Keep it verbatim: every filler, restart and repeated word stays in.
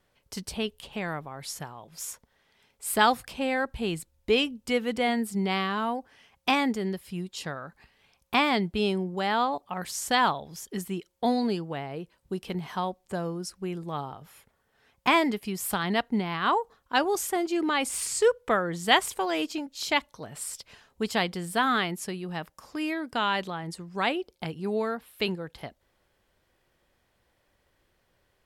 to take care of ourselves. Self-care pays big dividends now and in the future. And being well ourselves is the only way we can help those we love. And if you sign up now, I will send you my super Zestful Aging checklist, which I designed so you have clear guidelines right at your fingertips.